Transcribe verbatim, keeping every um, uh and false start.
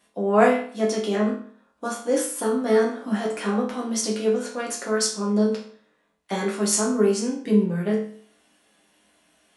Or, yet again, was this some man who had come upon Mister Gilverthwaite's correspondent and for some reason been murdered?